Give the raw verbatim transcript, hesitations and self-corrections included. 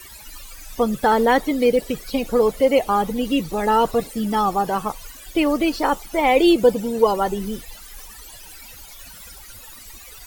पंगताला च मेरे पिच्छें खड़ोते दे आदमी गी बड़ा परसीना आवा दा हा ते ओह्दे शा भैड़ी बदबू आवा दी ही।